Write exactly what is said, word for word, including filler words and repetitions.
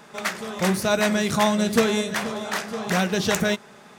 کوثر میخانه تویی، گردش پی